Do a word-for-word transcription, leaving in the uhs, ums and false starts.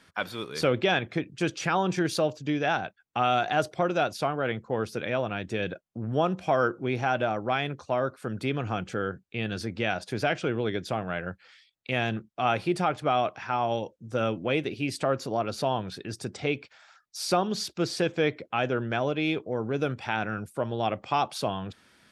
Absolutely. So again, could just challenge yourself to do that. Uh, as part of that songwriting course that Eyal and I did, one part we had uh, Ryan Clark from Demon Hunter in as a guest, who's actually a really good songwriter. And uh, he talked about how the way that he starts a lot of songs is to take some specific either melody or rhythm pattern from a lot of pop songs